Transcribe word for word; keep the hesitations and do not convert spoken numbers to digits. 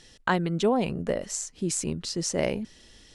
"I'm enjoying this," he seemed to say.